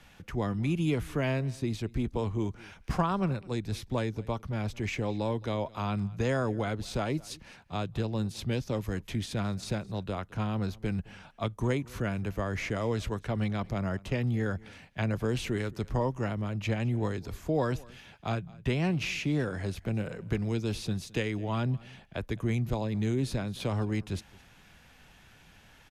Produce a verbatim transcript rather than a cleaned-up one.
To our media friends, these are people who prominently display the Buckmaster Show logo on their websites. Uh, Dylan Smith over at Tucson Sentinel dot com has been a great friend of our show as we're coming up on our ten-year anniversary of the program on January the fourth. Uh, Dan Shear has been, uh, been with us since day one at the Green Valley News and Sahuaritas